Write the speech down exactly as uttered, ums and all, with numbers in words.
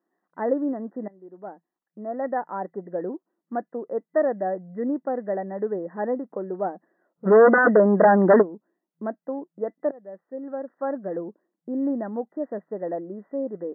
ಅಳಿವಿನಂಚಿನಲ್ಲಿರುವ ನೆಲದ ಆರ್ಕಿಡ್ಗಳು ಮತ್ತು ಎತ್ತರದ ಜುನಿಪರ್ಗಳ ನಡುವೆ ಹರಡಿಕೊಳ್ಳುವ ರೋಡೋಡೆಂಡ್ರಾನ್ಗಳು ಮತ್ತು ಎತ್ತರದ ಸಿಲ್ವರ್ ಫರ್ಗಳು ಇಲ್ಲಿನ ಮುಖ್ಯ ಸಸ್ಯಗಳಲ್ಲಿ ಸೇರಿವೆ.